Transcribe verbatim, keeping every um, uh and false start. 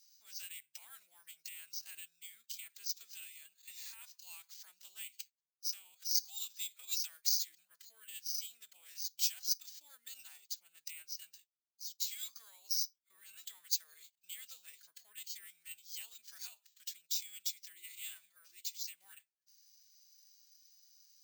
was at a barn-warming dance at a new campus pavilion a half-block from the lake. So, a School of the Ozarks student reported seeing the boys just before midnight when the dance ended. So two girls who were in the dormitory near the lake reported hearing men yelling for help between two and two thirty a.m. early Tuesday morning.